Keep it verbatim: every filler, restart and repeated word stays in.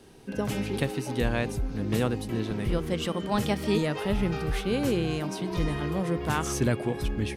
Bien manger. Café, cigarette, le meilleur des petits déjeuners. Puis en fait, je rebois un café et après je vais me doucher et ensuite généralement je pars. C'est la course, mais je